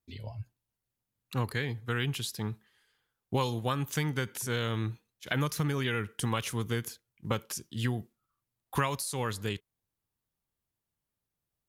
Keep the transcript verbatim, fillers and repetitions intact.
anyone. Okay, very interesting. Well, one thing that um, I'm not familiar too much with it, but you crowdsource data.